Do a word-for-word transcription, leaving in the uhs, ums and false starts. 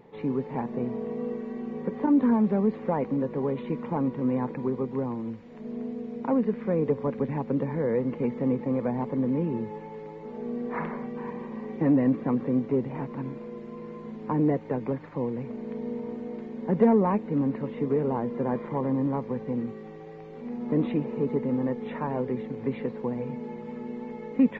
She was happy. But sometimes I was frightened at the way she clung to me after we were grown. I was afraid of what would happen to her in case anything ever happened to me. And then something did happen. I met Douglas Foley. Adele liked him until she realized that I'd fallen in love with him. Then she hated him in a childish, vicious way. He